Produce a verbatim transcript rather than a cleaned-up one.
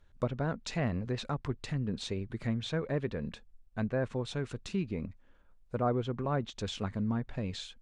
But about ten this upward tendency became so evident, and therefore so fatiguing, that I was obliged to slacken my pace,